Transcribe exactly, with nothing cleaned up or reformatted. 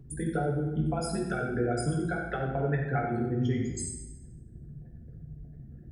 sustentável e facilitar a liberação de capital para mercados emergentes.